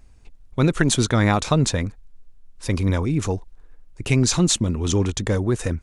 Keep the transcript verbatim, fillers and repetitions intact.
When the prince was going out hunting, thinking no evil, the king's huntsman was ordered to go with him.